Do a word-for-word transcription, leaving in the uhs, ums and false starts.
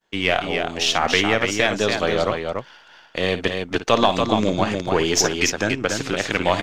هي او مش شعبيه بس هي انديه صغيره. آه، بت- بتطلع نجوم ومواهب كويسه جدا، بس في الاخر المواهب